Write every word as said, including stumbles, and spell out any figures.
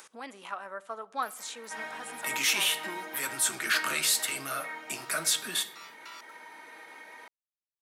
Wendy, however, felt at once that she was in the presence of Die Geschichten werden zum Gesprächsthema in ganz Österreich.